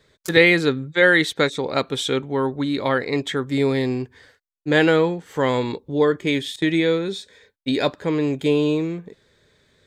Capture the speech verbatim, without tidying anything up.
Today is a very special episode where we are interviewing Menno from War Cave Studios. The upcoming game